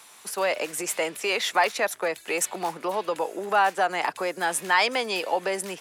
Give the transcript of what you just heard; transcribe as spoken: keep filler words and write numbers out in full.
svojej existencie. Švajčiarsko je v prieskumoch dlhodobo uvádzané ako jedna z najmenej obéznych